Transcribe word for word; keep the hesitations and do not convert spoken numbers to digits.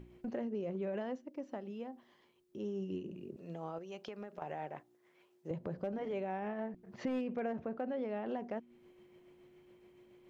Tres días. Yo era de esas que salía y no había quien me parara. Después cuando llegaba, sí, pero después cuando llegaba a la casa